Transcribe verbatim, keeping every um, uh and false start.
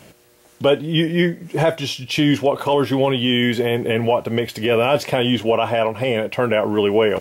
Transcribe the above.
But you, you have to choose what colors you want to use and, and what to mix together. I just kind of used what I had on hand. It turned out really well.